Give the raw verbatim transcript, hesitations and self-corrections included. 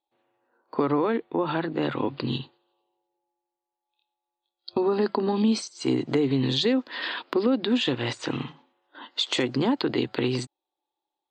Король у гардеробній. У великому місті, де він жив, було дуже весело. Щодня туди приїздили